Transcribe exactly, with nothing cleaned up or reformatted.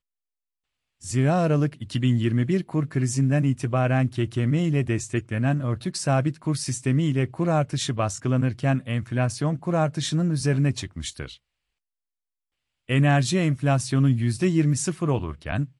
Zira Aralık iki bin yirmi bir kur krizinden itibaren K K M ile desteklenen örtük sabit kur sistemi ile kur artışı baskılanırken enflasyon kur artışının üzerine çıkmıştır. Enerji enflasyonu yüzde yirmi sıfır olurken,